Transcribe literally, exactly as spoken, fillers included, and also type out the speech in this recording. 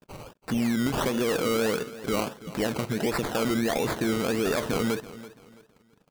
die Mittlere, äh, ja, die einfach eine große Freude mir ausgeben, also erstmal mit